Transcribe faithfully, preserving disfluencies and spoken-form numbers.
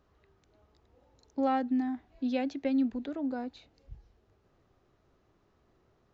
ладно я тебя не буду ругать